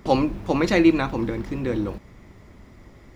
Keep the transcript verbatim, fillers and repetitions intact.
ผมผมไม่ใช่ลิฟต์นะผมเดินขึ้นเดินลง